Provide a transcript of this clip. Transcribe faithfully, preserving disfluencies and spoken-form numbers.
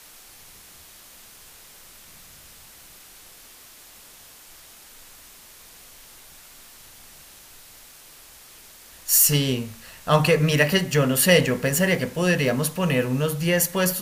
Sí, aunque mira que yo no sé, yo pensaría que podríamos poner unos diez puestos